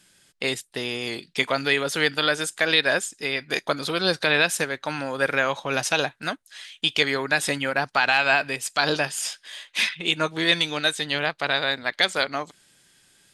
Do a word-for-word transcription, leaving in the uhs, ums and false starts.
Este, que cuando iba subiendo las escaleras, eh, de- cuando subes las escaleras se ve como de reojo la sala, ¿no? Y que vio una señora parada de espaldas y no vive ninguna señora parada en la casa, ¿no?